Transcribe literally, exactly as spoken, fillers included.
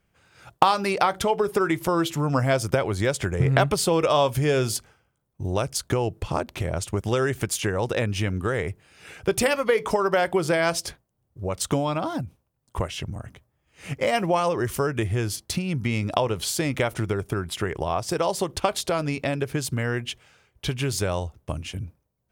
On the October thirty-first, rumor has it that was yesterday, mm-hmm. episode of his Let's Go podcast with Larry Fitzgerald and Jim Gray, the Tampa Bay quarterback was asked, "What's going on?" Question mark. And while it referred to his team being out of sync after their third straight loss, it also touched on the end of his marriage to Gisele Bündchen.